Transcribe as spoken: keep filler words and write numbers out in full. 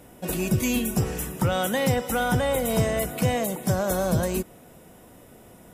গীতি প্রাণে প্রাণে একে তাই